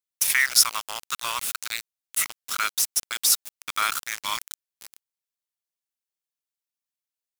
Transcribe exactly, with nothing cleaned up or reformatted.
Viele Salamanderlarven drin, Flusskrebs, Krebs, Bewächte erwartet.